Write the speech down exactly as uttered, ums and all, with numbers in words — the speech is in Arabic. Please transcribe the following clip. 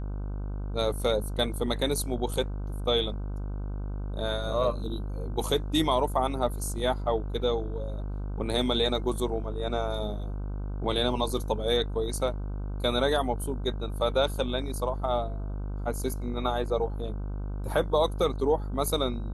آه، ف- كان في مكان اسمه بوخيت في تايلاند. آه، اه. ال- بوخيت دي معروف عنها في السياحة وكده، و- وإن هي مليانة جزر ومليانة ومليانة مناظر طبيعية كويسة. كان راجع مبسوط جدا، فده خلاني صراحة حسسني إن أنا عايز أروح يعني. تحب أكتر تروح مثلا